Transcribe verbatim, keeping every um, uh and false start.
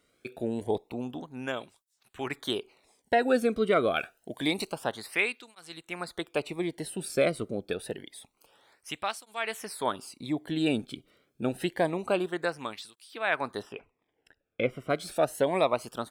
Com um rotundo não. Por quê? Pega o exemplo de agora. O cliente está satisfeito, mas ele tem uma expectativa de ter sucesso com o teu serviço. Se passam várias sessões e o cliente não fica nunca livre das manchas, o que, que vai acontecer? Essa satisfação ela vai se transformar